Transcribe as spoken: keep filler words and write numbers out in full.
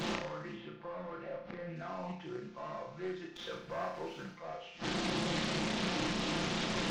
Authorities abroad have been known to involve visits of brothels and prostitution.